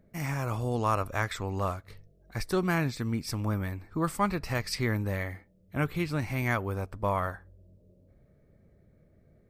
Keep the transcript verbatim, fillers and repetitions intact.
I had a whole lot of actual luck. I still managed to meet some women who were fun to text here and there, and occasionally hang out with at the bar.